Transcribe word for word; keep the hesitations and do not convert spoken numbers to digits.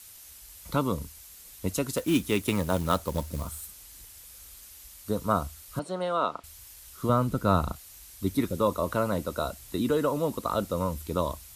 多分、めちゃくちゃいい経験になるなと思ってます。で、まあ、初めは、不安とか、できるかどうかわからないとかっていろいろ思うことあると思うんですけど、